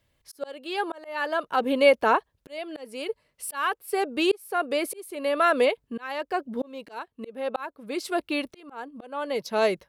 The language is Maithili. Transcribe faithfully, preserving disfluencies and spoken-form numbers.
स्वर्गीय मलयालम अभिनेता प्रेम नजीर सात सए बीस सँ बेसी सिनेमामे नायकक भूमिका निभयबाक विश्व कीर्तिमान बनौने छथि।